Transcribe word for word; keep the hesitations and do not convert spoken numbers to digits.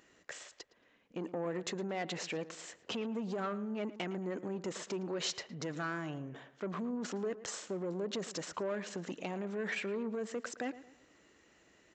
In order to the magistrates came the young and eminently distinguished divine, from whose lips the religious discourse of the anniversary was expected.